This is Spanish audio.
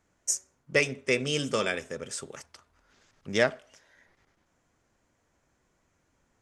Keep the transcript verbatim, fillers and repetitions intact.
veinte mil dólares de presupuesto. ¿Ya?